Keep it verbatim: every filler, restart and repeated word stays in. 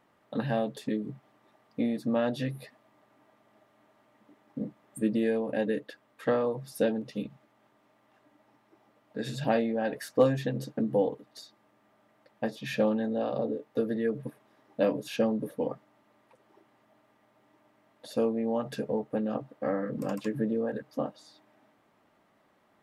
on how to use Magic Video Edit Pro seventeen. This is how you add explosions and bullets, as shown in the other the video that was shown before. So we want to open up our Magic Video Edit Plus.